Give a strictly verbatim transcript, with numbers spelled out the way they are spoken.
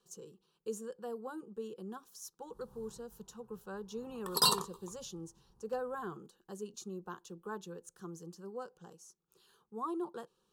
is that there won't be enough sport reporter, photographer, junior reporter positions to go round as each new batch of graduates comes into the workplace. Why not let